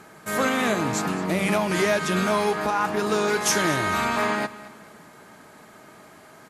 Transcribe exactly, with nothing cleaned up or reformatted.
Friends ain't on the edge of no popular trend.